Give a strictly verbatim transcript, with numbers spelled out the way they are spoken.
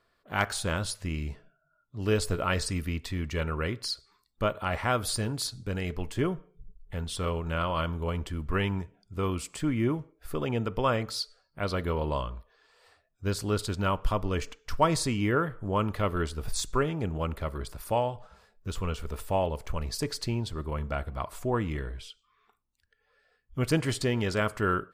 access the list that I C V two generates, but I have since been able to, and so now I'm going to bring those to you, filling in the blanks as I go along. This list is now published twice a year. One covers the spring and one covers the fall. This one is for the fall of twenty sixteen, so we're going back about four years. What's interesting is after